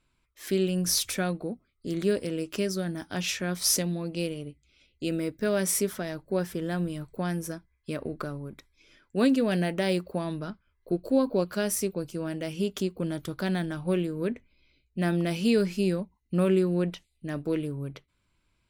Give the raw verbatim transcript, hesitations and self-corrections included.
Feeling Struggle iliyoelekezwa na Ashraf Semogerere imepewa sifa ya kuwa filamu ya kwanza ya Uga Award. Wengi wanadai kwamba kukua kwa kasi kwa kiwanda hiki kunatokana na Hollywood, namna hiyo hiyo Nollywood na Bollywood.